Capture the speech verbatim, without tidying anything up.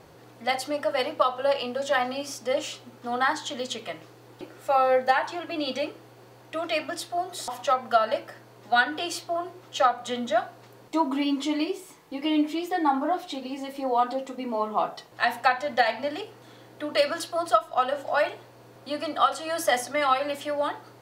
Let's make a very popular Indo-Chinese dish known as chili chicken. For that you'll be needing two tablespoons of chopped garlic, one teaspoon chopped ginger, two green chilies. You can increase the number of chilies if you want it to be more hot. I've cut it diagonally. two tablespoons of olive oil. You can also use sesame oil if you want.